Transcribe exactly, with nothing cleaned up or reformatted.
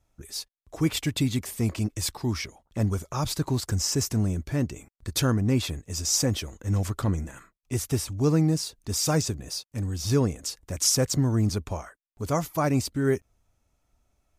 Quick strategic thinking is crucial, and with obstacles consistently impending, determination is essential in overcoming them. It's this willingness, decisiveness, and resilience that sets Marines apart. With our fighting spirit,